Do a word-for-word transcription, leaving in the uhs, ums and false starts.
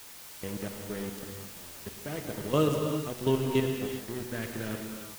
and got great. The fact that I was uploading it, I did back it up.